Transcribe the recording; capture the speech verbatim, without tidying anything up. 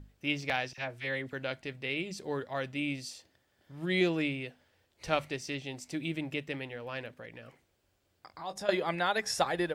these guys have very productive days, or are these really tough decisions to even get them in your lineup right now? I'll tell you, I'm not excited